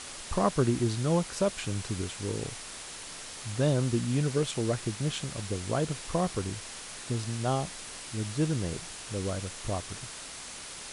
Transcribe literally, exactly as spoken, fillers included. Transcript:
Property is no exception to this rule. Then the universal recognition of the right of property does not legitimate the right of property.